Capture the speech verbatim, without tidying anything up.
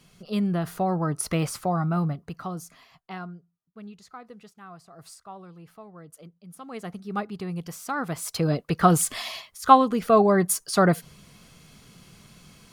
in the forward space for a moment, because um, when you describe them just now as sort of scholarly forwards, in, in some ways I think you might be doing a disservice to it, because scholarly forwards sort of